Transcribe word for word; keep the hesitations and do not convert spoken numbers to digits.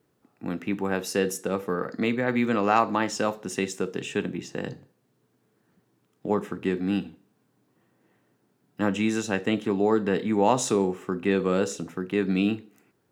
when people have said stuff, or maybe I've even allowed myself to say stuff that shouldn't be said. Lord, forgive me. Now, Jesus, I thank you, Lord, that you also forgive us and forgive me